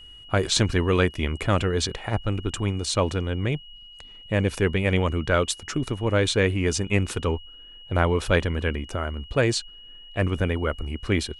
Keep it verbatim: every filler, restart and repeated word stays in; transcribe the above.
I simply relate the encounter as it happened between the Sultan and me, and if there be anyone who doubts the truth of what I say, he is an infidel, and I will fight him at any time and place, and with any weapon he pleases.